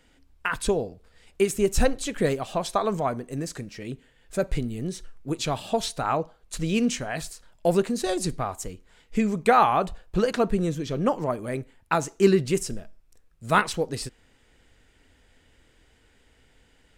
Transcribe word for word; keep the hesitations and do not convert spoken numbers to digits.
at all. It's the attempt to create a hostile environment in this country for opinions which are hostile to the interests of the Conservative Party, who regard political opinions which are not right-wing as illegitimate. That's what this is.